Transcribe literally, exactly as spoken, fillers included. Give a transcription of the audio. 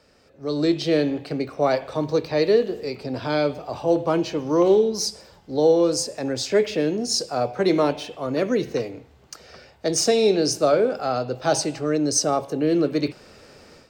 Religion can be quite complicated. It can have a whole bunch of rules, laws, and restrictions uh, pretty much on everything. And seeing as though uh, the passage we're in this afternoon, Leviticus,